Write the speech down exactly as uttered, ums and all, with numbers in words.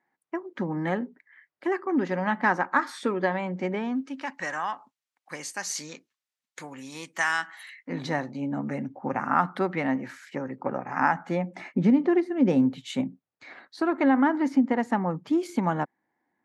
È un tunnel che la conduce in una casa assolutamente identica, però questa sì, pulita, il giardino ben curato, piena di fiori colorati. I genitori sono identici, solo che la madre si interessa moltissimo alla